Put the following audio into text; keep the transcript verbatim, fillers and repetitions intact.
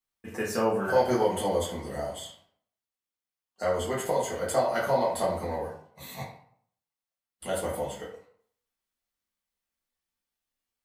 get this over. Call people up and tell us to come to their house. That was which phone script? I tell I call them up and tell them to come over. That's my phone script.